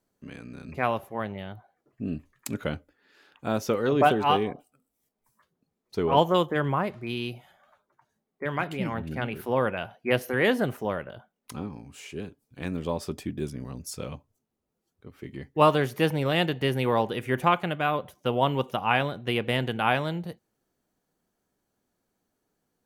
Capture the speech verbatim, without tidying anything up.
man then. California. Hmm. Okay. Uh, so early but Thursday. So although there might be, there might be in Orange remember. County, Florida. Yes, there is in Florida. Oh shit! And there's also two Disney Worlds. So go figure. Well, there's Disneyland and Disney World. If you're talking about the one with the island, the abandoned island.